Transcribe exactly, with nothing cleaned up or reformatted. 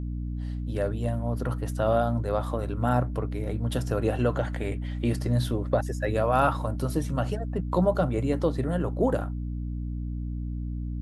y habían otros que estaban debajo del mar, porque hay muchas teorías locas que ellos tienen sus bases ahí abajo. Entonces, imagínate cómo cambiaría todo, sería una locura.